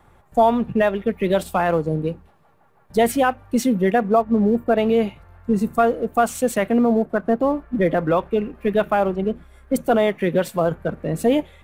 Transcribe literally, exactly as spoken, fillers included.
Form level के triggers fire हो जाएंगे। जैसे ही आप किसी डेटा ब्लॉक में मूव करेंगे, किसी फर्स्ट से सेकंड में मूव करते हैं तो डेटा ब्लॉक के ट्रिगर फायर हो जाएंगे। इस तरह ये ट्रिगर्स वर्क करते हैं। सही है।